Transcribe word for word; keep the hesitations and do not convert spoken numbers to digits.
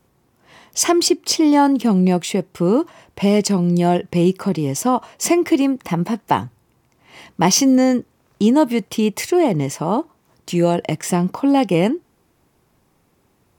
삼십칠 년 경력 셰프 배정열 베이커리에서 생크림 단팥빵, 맛있는 이너뷰티 트루엔에서 듀얼 액상 콜라겐,